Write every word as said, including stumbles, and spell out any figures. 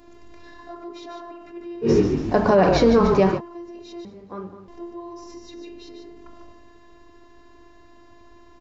A collection of the on